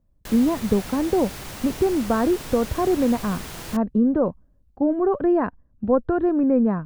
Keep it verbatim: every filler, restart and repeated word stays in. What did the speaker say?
ᱤᱧᱟᱹᱜ ᱫᱳᱠᱟᱱ ᱫᱚ ᱢᱤᱫᱴᱟᱝ ᱵᱟᱹᱲᱤᱡ ᱴᱚᱴᱷᱟ ᱨᱮ ᱢᱮᱱᱟᱜᱼᱟ ᱟᱨ ᱤᱧ ᱫᱚ ᱠᱩᱢᱲᱩᱜ ᱨᱮᱭᱟᱜ ᱵᱚᱛᱚᱨ ᱨᱮ ᱢᱤᱱᱟᱹᱧᱟ ᱾